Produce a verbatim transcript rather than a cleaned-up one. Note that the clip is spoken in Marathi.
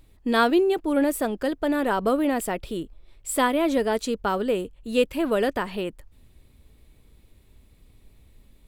नाविन्यपूर्ण संकल्पना राबविण्यासाठी साऱ्या जगाची पावले येथे वळत आहेत.